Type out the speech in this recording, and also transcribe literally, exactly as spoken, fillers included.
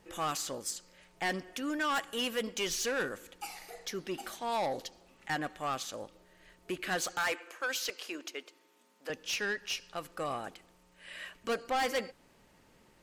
apostles and do not even deserve to be called an apostle, because I persecuted the church of God. But by the